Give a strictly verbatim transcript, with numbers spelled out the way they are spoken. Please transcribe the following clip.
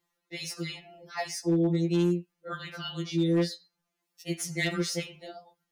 basically in high school, maybe early college years. It's never say no.